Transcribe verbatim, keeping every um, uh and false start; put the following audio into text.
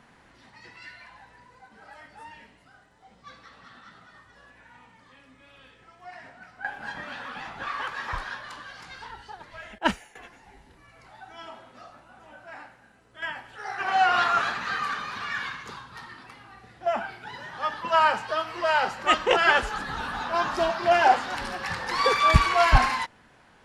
I'm blessed. I'm so blessed. I'm blessed.